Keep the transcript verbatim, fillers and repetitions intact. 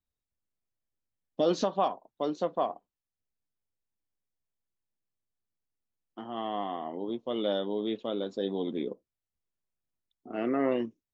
फलसफा। फलसफा। हाँ वो भी फल है, वो भी फल है, सही बोल रही हो। है ना भाई।